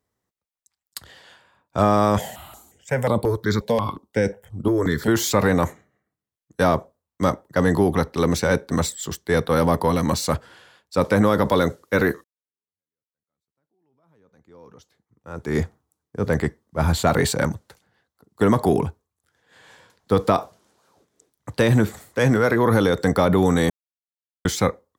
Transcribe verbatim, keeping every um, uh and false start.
Uh, sen verran puhuttiin, että teet duunia fyssarina ja mä kävin googlettelemassa ja etsimässä susta tietoa ja vakoilemassa. Sä oot tehnyt aika paljon eri... Kuuluu vähän jotenkin oudosti. Mä en tiedä. Jotenkin vähän särisee, mutta kyllä mä kuulen. Tota, tehnyt, tehnyt eri urheilijoiden kanssa duunia.